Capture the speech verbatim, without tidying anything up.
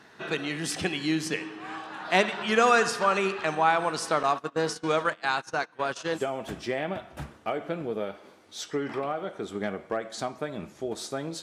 and you're just gonna use it. And you know what's funny and why I want to start off with this? Whoever asked that question. Don't want to jam it open with a screwdriver because we're going to break something and force things.